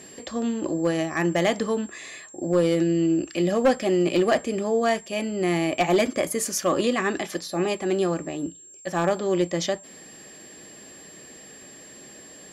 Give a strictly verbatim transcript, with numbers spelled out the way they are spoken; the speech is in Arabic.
وعن بلدهم، واللي هو كان الوقت ان هو كان اعلان تأسيس اسرائيل عام ألف وتسعمائة وثمانية وأربعين. اتعرضوا لتشتت